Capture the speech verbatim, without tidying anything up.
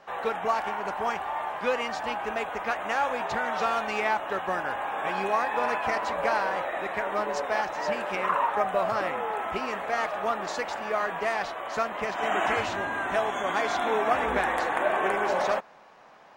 Good blocking with the point. Good instinct to make the cut. Now he turns on the afterburner. And you aren't going to catch a guy that can run as fast as he can from behind. He, in fact, won the sixty-yard dash Sunkist Invitational held for high school running backs when he was in Sun